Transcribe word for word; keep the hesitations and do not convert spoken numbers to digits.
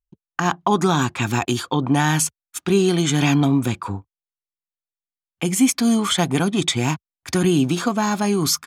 a odlákava ich od nás v príliš ranom veku. Existujú však rodičia, ktorí vychovávajú